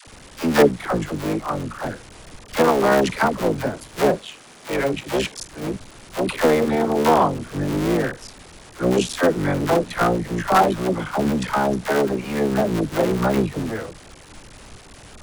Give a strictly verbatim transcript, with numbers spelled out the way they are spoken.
Even comfortably on credit. Get a large capital debt, which, paid out judiciously, will carry a man along for many years, and which certain men about town can try to live a hundred times better than even men with ready money can do.